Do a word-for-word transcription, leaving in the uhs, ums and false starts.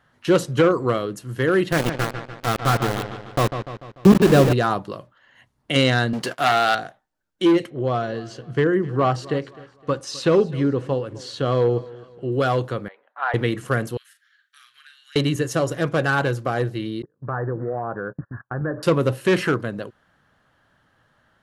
just dirt roads, very tiny uh, population, called Punta del Diablo. And uh, it was very rustic, but so beautiful and so welcoming. I made friends with one of the ladies that sells empanadas by the by the water. I met some of the fishermen that